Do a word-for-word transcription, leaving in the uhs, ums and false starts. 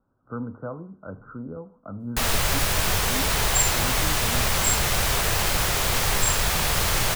Vermicelli, a trio, a musical.